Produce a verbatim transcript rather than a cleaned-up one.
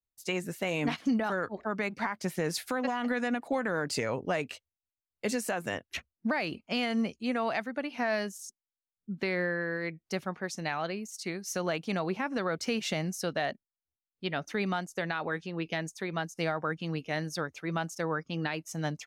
stays the same no. for, for big practices for longer than a quarter or two. Like, it just doesn't. Right. And, you know, everybody has their different personalities too. So like, you know, we have the rotation so that, you know, three months they're not working weekends, three months they are working weekends, or three months they're working nights, and then th-